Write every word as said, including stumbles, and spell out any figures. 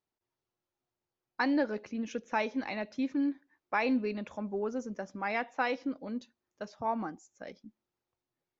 Andere klinische Zeichen einer tiefen Beinvenenthrombose sind das Meyer-Zeichen und das Hormans-Zeichen.